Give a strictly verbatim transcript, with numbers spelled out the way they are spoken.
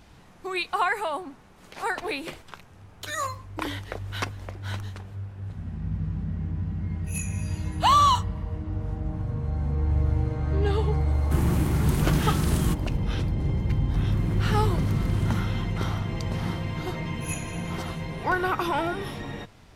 We are home, aren't we? No. How? We're not home.